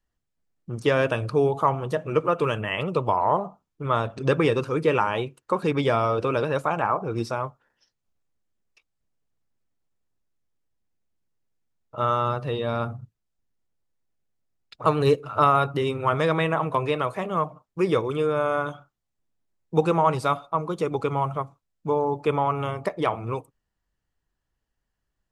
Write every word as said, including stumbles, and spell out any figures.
Mình chơi toàn thua không, chắc lúc đó tôi là nản tôi bỏ. Nhưng mà để bây giờ tôi thử chơi lại, có khi bây giờ tôi lại có thể phá đảo được thì sao. Ờ, thì ờ, ông nghĩ ờ, thì ngoài Mega Man ra ông còn game nào khác nữa không, ví dụ như ờ, Pokemon thì sao, ông có chơi Pokemon không? Pokemon ờ, các dòng luôn.